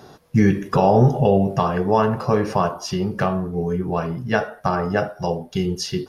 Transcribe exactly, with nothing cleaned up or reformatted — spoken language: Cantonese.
粵港澳大灣區發展更會為「一帶一路」建設